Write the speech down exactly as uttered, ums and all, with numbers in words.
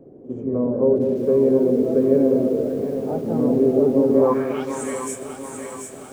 Just, you know, hold it, stay in it, stay in it. You know, we, we're gonna be